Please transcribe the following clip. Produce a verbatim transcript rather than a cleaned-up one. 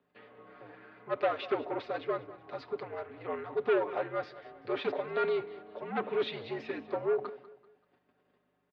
また人を殺す立場に立つこともある。いろんなことあります。どうしてこんなにこんな苦しい人生と思うか。